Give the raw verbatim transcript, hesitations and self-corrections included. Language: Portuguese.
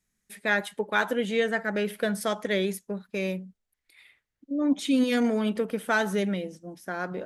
ficar, tipo, quatro dias, acabei ficando só três, porque não tinha muito o que fazer mesmo, sabe?